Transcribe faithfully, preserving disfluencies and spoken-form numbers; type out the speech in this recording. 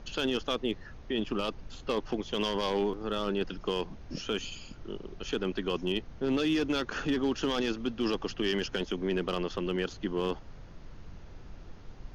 W przestrzeni ostatnich pięciu lat stok funkcjonował realnie tylko sześć siedem tygodni. No i jednak jego utrzymanie zbyt dużo kosztuje mieszkańców gminy Baranów Sandomierski, bo